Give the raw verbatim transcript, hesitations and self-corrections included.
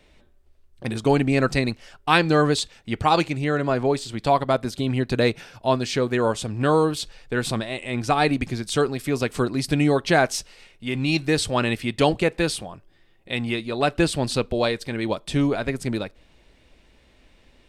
It is going to be entertaining. I'm nervous. You probably can hear it in my voice as we talk about this game here today on the show. There are some nerves. There's some a- anxiety because it certainly feels like for at least the New York Jets, you need this one. And if you don't get this one and you, you let this one slip away, it's going to be what, two? I think it's going to be like